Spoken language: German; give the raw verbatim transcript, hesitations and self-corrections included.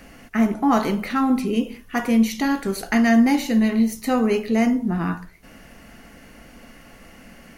Ein Ort im County hat den Status einer National Historic Landmark.